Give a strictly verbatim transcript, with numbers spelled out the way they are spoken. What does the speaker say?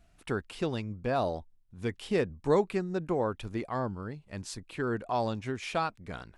After killing Bell, the Kid broke in the door to the armory and secured Ollinger's shotgun.